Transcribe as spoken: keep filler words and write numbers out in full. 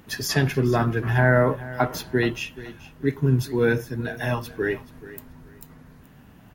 to central London: Harrow, Uxbridge, Rickmansworth and Aylesbury.